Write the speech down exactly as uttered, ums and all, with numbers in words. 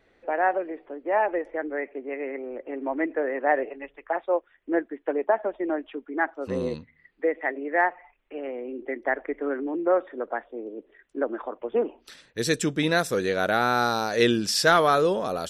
Parado, listo ya, deseando de que llegue el, el momento de dar, en este caso, no el pistoletazo, sino el chupinazo de, mm. de salida, e intentar que todo el mundo se lo pase lo mejor posible. Ese chupinazo llegará el sábado a las